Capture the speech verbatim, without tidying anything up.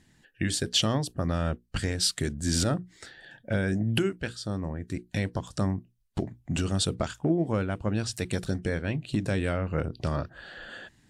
J'ai eu cette chance pendant presque dix ans. Euh, deux personnes ont été importantes pour, durant ce parcours. La première, c'était Catherine Perrin, qui est d'ailleurs euh, dans